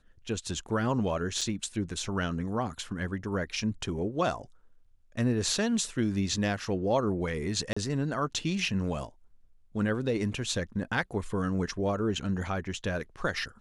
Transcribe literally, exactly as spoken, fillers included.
just as groundwater seeps through the surrounding rocks from every direction to a well, and it ascends through these natural waterways as in an artesian well, whenever they intersect an aquifer in which water is under hydrostatic pressure.